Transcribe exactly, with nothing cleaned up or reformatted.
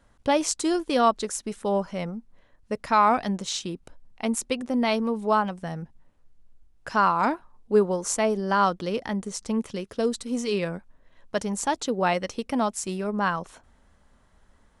Place two of the objects before him, the car and the sheep, and speak the name of one of them. Car, we will say loudly and distinctly close to his ear, but in such a way that he cannot see your mouth.